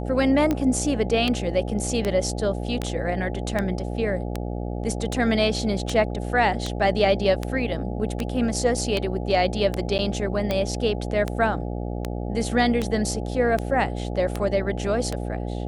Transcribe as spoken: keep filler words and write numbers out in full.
For when men conceive a danger, they conceive it as still future and are determined to fear it. This determination is checked afresh by the idea of freedom, which became associated with the idea of the danger when they escaped therefrom. This renders them secure afresh, therefore they rejoice afresh.